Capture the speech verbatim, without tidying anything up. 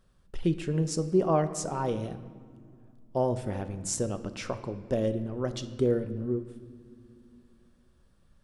Patroness of the arts I am, all for having set up a truckle bed in a wretched garret in the roof.